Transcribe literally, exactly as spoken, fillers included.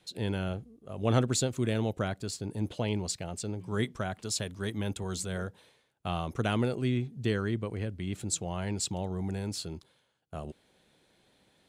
in a, a one hundred percent food animal practice in, in Plain, Wisconsin. A great practice, had great mentors there. Um, predominantly dairy, but we had beef and swine and small ruminants. And uh,